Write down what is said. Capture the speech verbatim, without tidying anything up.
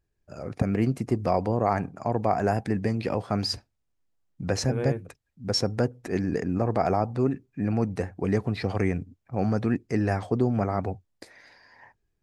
تمرينتي تبقى عبارة عن أربع ألعاب للبنج أو خمسة. تمام. بثبت بثبت ال- الأربع ألعاب دول لمدة وليكن شهرين، هما دول اللي هاخدهم وألعبهم.